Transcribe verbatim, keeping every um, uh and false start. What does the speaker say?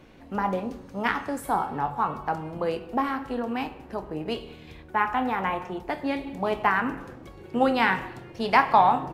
mà đến ngã tư Sở nó khoảng tầm mười ba ki lô mét thưa quý vị. Và căn nhà này thì tất nhiên mười tám ngôi nhà thì đã có